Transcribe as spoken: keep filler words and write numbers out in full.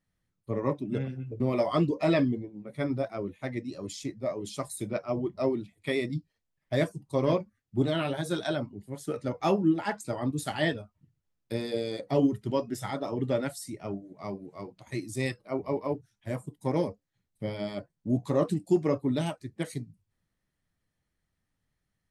قراراته لا- مم. ان هو لو عنده الم من المكان ده او الحاجه دي او الشيء ده او الشخص ده او او الحكايه دي، هياخد قرار بناء على هذا الالم. وفي نفس الوقت لو او العكس لو عنده سعاده آه، او ارتباط بسعاده او رضا نفسي او او او تحقيق ذات او او او هياخد قرار. ف والقرارات الكبرى كلها بتتاخد